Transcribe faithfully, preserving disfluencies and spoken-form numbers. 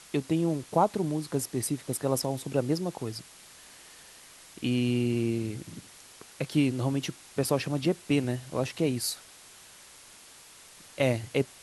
eu tenho quatro músicas específicas que elas falam sobre a mesma coisa. E é que normalmente o pessoal chama de E P, né? Eu acho que é isso. É, E